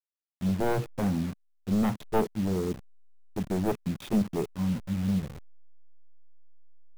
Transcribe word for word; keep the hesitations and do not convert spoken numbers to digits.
and therefrom the master word could be written simply on an emerald.